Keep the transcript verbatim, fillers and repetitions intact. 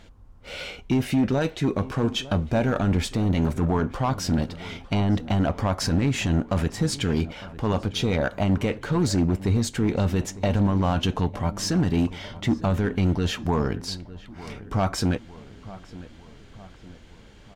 If you'd like to approach a better understanding of the word proximate and an approximation of its history, pull up a chair and get cozy with the history of its etymological proximity to other English words. Proximate